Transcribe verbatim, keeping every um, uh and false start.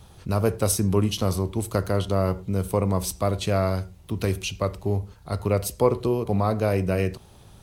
Nawet ta symboliczna złotówka, każda forma wsparcia tutaj w przypadku akurat sportu pomaga i daje